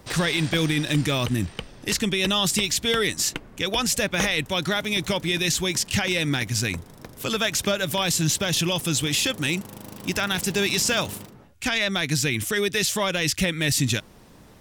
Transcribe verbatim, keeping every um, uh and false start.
Creating, building and gardening. This can be a nasty experience. Get one step ahead by grabbing a copy of this week's K M magazine. Full of expert advice and special offers, which should mean you don't have to do it yourself. K M magazine, free with this Friday's Kent Messenger.